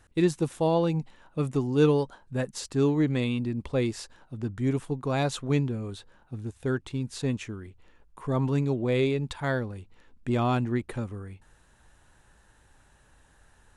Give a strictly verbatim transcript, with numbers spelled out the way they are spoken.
It is the falling of the little that still remained in place of the beautiful glass windows of the thirteenth century, crumbling away entirely beyond recovery.